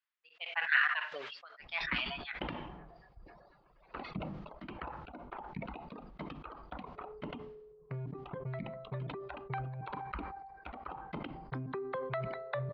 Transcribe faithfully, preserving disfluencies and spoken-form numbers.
นี่เป็นปัญหาอันดับหนึ่งที่ควรจะแก้ไขอะไรเงี้ย